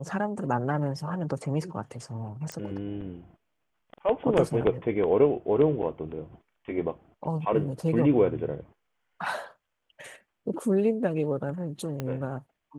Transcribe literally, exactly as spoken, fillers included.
사람들 만나면서 하면 더 재밌을 것 같아서 했었거든. 음, 하우스말 어떠세요? 보니까 되게 어려, 어려운 것 같던데요. 되게 막 어, 발음 네, 되게 굴리고 해야 되잖아요. 굴린다기보다는 좀 네. 뭔가